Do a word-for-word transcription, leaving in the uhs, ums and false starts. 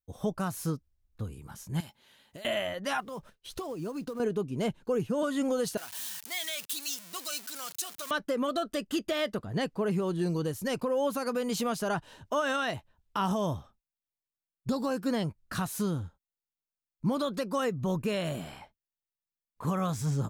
ほかすと言いますね。えー、であと人を呼び止めるときね、これ標準語でしたら、ねえねえ君どこ行くの、ちょっと待って戻ってきてとかね、これ標準語ですね。これ大阪弁にしましたら、おいおいアホどこ行くねんカス、戻ってこいボケ殺すぞ